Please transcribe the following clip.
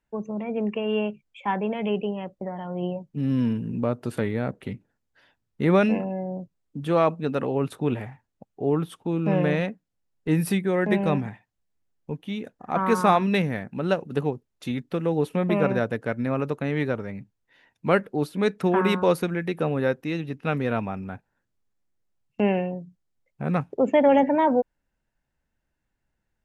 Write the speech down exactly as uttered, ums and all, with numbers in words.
खुश हो रहे हैं जिनके ये शादी ना डेटिंग ऐप के द्वारा हुई है। हम्म बात तो सही है आपकी। इवन हम्म। जो आपके अंदर ओल्ड स्कूल है, ओल्ड स्कूल हम्म। में इनसिक्योरिटी कम हम्म। है, क्योंकि आपके हाँ। सामने है। मतलब देखो, चीट तो लोग उसमें भी कर हम्म। जाते हैं, करने वाला तो कहीं भी कर देंगे, बट उसमें थोड़ी हाँ। पॉसिबिलिटी कम हो जाती है, जितना मेरा मानना है हम्म। है ना। उसमें थोड़ा सा ना वो